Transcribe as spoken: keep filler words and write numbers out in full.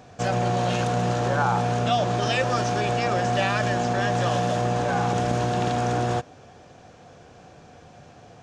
Except for the label. Yeah. No, the label is free too. His dad and his friends also.